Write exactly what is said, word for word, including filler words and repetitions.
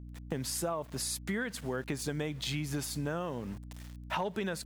himself. The Spirit's work is to make Jesus known, helping us